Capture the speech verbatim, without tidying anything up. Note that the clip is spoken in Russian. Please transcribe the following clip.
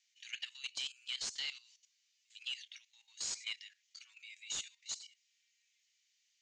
Трудовой день не оставил в них другого следа, кроме веселости.